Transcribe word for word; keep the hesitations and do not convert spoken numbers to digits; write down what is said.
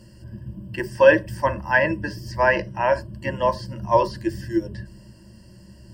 gefolgt von ein bis zwei Artgenossen ausgeführt.